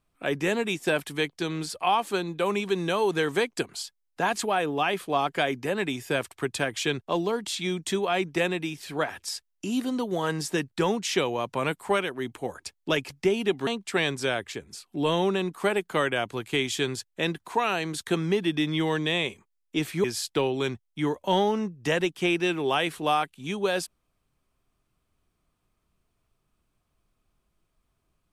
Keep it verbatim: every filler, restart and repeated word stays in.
Identity theft victims often don't even know they're victims. That's why LifeLock Identity Theft Protection alerts you to identity threats, even the ones that don't show up on a credit report, like data bank transactions, loan and credit card applications, and crimes committed in your name. If yours is stolen, your own dedicated LifeLock U S